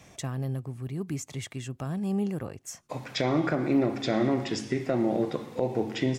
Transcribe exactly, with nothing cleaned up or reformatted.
Občane nagovoril bistriški župan Emil Rojc. Občankam in občanom čestitamo od, ob občinstvu